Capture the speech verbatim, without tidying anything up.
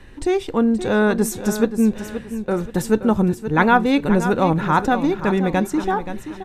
Und äh, das, das, wird ein, das, wird ein, äh, das wird noch ein langer Weg und das wird auch ein harter Weg, da bin ich mir ganz sicher.